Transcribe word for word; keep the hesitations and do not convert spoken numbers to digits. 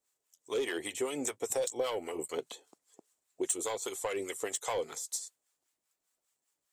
Later, he joined the Pathet Lao movement, which was also fighting the French colonists.